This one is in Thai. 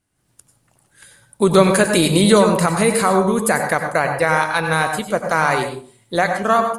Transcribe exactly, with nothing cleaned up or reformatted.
อุดมคตินิยมทำให้เขารู้จักกับปรัชญาอนาธิปไตยและครอบ